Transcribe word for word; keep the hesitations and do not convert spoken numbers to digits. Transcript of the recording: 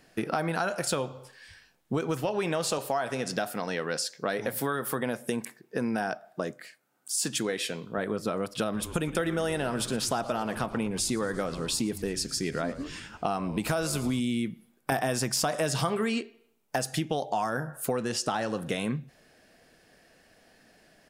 I mean, I, so with, with what we know so far, I think it's definitely a risk, right? Mm-hmm. If we're if we're gonna think in that like situation, right? With, with I'm just putting thirty million and I'm just gonna slap it on a company and see where it goes or see if they succeed, right? Um, because we as excited as hungry as people are for this style of game,